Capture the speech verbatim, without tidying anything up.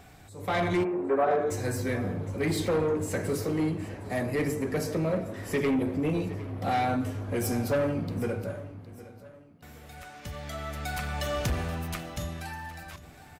So finally, device has been restored successfully, and here is the customer sitting with me and is enjoying the repair.